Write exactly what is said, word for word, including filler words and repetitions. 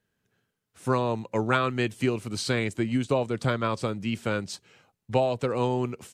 from around midfield for the Saints. They used all of their timeouts on defense. Ball at their own